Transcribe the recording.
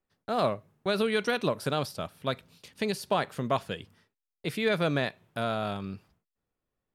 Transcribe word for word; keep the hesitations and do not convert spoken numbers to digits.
Oh, where's all your dreadlocks and other stuff? Like, think of Spike from Buffy. If you ever met um,